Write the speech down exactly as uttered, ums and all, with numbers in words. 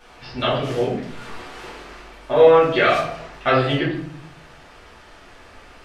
ist ein Autodrom. Und ja, also hier gibt